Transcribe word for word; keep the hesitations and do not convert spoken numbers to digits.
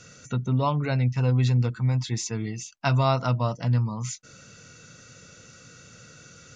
that the long-running television documentary series A Wild About Animals